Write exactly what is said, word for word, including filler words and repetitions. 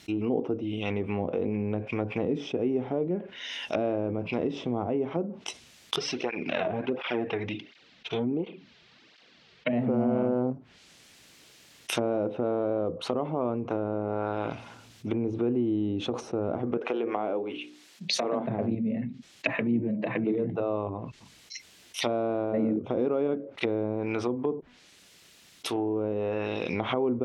النقطة دي، يعني بم... إنك ما تناقشش أي حاجة، آه ما تناقشش مع أي حد قصة يعني أهداف حياتك دي، فاهمني؟ ف... فاهم اه. ف... فبصراحة أنت بالنسبة لي شخص أحب أتكلم معاه قوي صح، انت بصراحة يعني، حبيبي يعني، انت حبيبي انت حبيبي بجد اه ف... ايوه. فإيه رأيك آه، نظبط ونحاول